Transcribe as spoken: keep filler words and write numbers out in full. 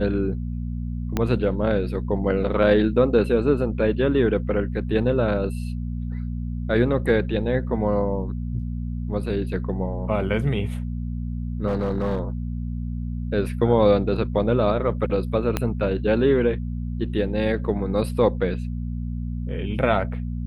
el, ¿cómo se llama eso? Como el rail donde se hace sentadilla libre, pero el que tiene las, hay uno que tiene como, ¿cómo se dice? Como, Paul Smith. no, no, no, es como donde se pone la barra, pero es para hacer sentadilla libre y tiene como unos topes. El rack.